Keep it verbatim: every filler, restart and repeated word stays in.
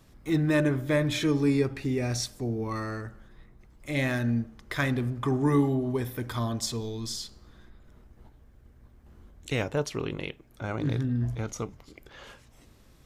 and then eventually a P S four, and kind of grew with the consoles. Yeah, that's really neat. I mean, mm-hmm. it, it's a